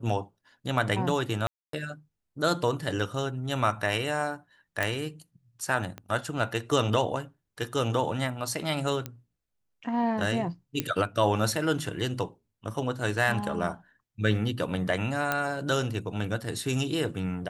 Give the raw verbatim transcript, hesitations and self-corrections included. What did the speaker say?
một, nhưng mà đánh À, đôi thì nó sẽ đỡ tốn thể lực hơn, nhưng mà cái ờ, cái sao nhỉ, nói chung là cái cường độ ấy, cái cường độ nha nó sẽ nhanh hơn. à thế à? Đấy, như kiểu là cầu nó sẽ luân chuyển liên tục, nó không có thời gian kiểu là À, mình, như kiểu mình đánh ờ, đơn thì của mình có thể suy nghĩ để mình